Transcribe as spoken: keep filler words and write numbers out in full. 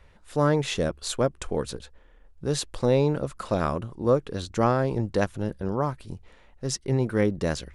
flying ship swept towards it. This plain of cloud looked as dry, indefinite, and rocky as any great desert.